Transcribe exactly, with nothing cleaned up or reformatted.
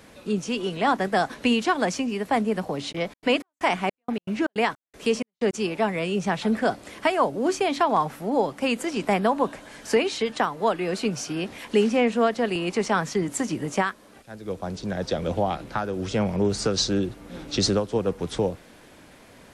以及饮料等等，比照了星级的饭店的伙食，每道菜还标明热量，贴心的设计让人印象深刻。还有无线上网服务，可以自己带 notebook， 随时掌握旅游讯息。林先生说，这里就像是自己的家。看这个环境来讲的话，它的无线网络设施其实都做得不错。